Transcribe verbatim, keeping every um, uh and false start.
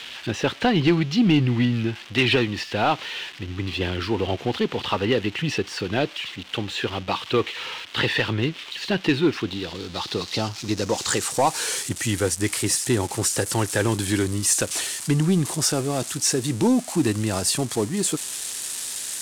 Un certain Yehudi Menuhin, déjà une star. Menuhin vient un jour le rencontrer pour travailler avec lui cette sonate. Il tombe sur un Bartók très fermé. C'est un taiseux, il faut dire, Bartók. Hein. Il est d'abord très froid, et puis il va se décrisper en constatant le talent de violoniste. Menuhin conservera toute sa vie beaucoup d'admiration pour lui, et ce